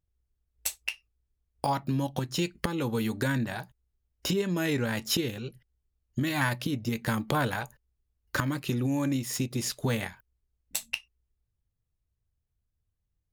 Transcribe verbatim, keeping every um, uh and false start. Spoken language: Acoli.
Ot moko cik pa lobo Uganda tye mairo acel me a ki idye Kampala kama kilwongo ni City Square.